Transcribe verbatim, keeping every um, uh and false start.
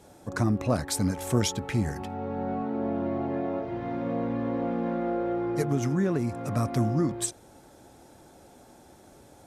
more complex than it first appeared. It was really about the roots